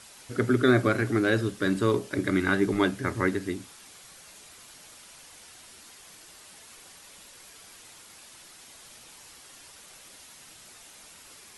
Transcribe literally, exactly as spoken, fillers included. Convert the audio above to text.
¿Qué película me puedes recomendar de suspenso encaminada así como el terror y así?